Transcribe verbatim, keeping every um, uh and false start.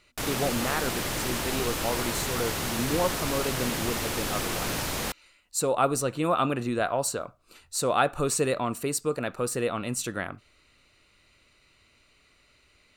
it won't matter because his video is already sort of more promoted than it would have been otherwise. So I was like, you know what, I'm going to do that also. So I posted it on Facebook and I posted it on Instagram.